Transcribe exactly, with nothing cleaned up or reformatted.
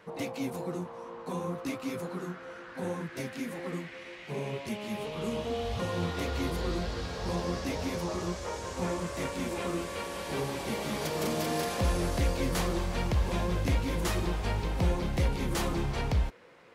కోటికి ఒకడు కోటికి ఒకడు కోటికి ఒకడు కోటికి ఒకడు కోటికి ఒకడు కోటికి ఒకడు కోటికి ఒకడు కోటికి ఒకడు కోటికి ఒకడు కోటికి ఒకడు కోటికి ఒకడు